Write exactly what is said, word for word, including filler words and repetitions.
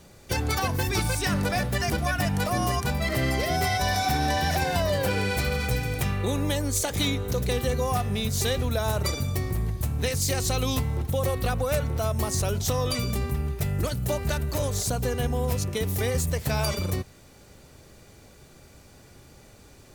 Oficialmente cuarentón. Yeah. Un mensajito que llegó a mi celular decía salud por otra vuelta más al sol. No es poca cosa, tenemos que festejar.